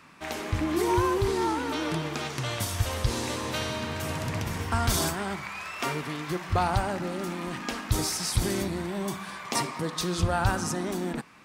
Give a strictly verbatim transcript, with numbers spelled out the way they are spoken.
I'm moving your body. This is real. Temperatures rising.